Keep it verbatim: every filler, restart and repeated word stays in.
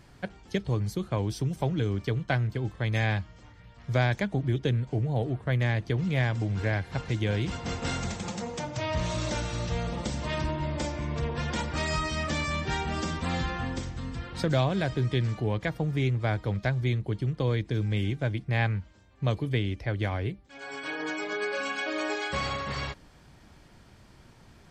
chấp thuận xuất khẩu súng phóng lựu chống tăng cho Ukraine, và các cuộc biểu tình ủng hộ Ukraine chống Nga bùng ra khắp thế giới. Sau đó là tường trình của các phóng viên và cộng tác viên của chúng tôi từ Mỹ và Việt Nam. Mời quý vị theo dõi.